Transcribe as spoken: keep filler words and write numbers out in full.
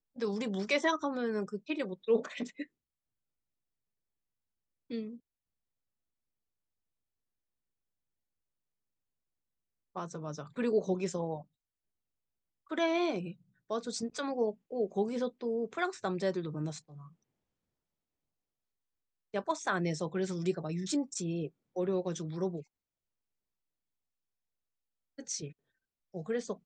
근데 우리 무게 생각하면은 그 필이 못 들어갈 듯. 응, 맞아, 맞아. 그리고 거기서, 그래. 맞아, 진짜 무거웠고, 거기서 또 프랑스 남자애들도 만났었잖아. 야, 버스 안에서. 그래서 우리가 막 유심칩 어려워가지고 물어보고. 그치? 어, 그랬어.